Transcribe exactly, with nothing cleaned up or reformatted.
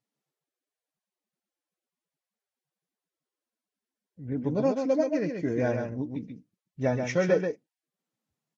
Ve bunları hatırlaman gerekiyor. Yani bu yani şöyle